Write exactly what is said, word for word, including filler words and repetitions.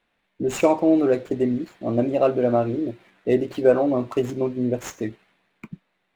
Le surintendant de l'Académie, un amiral de la marine, est l'équivalent d'un président d'université.